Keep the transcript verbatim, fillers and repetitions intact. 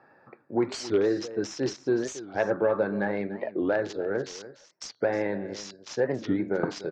which says the sisters had a brother named Lazarus, spans seventy verses.